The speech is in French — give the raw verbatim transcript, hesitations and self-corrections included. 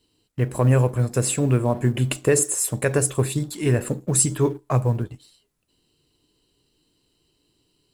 Les premières représentations devant un public test sont catastrophiques et la font aussitôt abandonner.